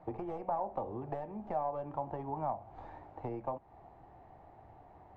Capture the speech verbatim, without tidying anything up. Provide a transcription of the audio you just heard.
cái giấy báo tử đến cho bên công ty của Ngọc thì công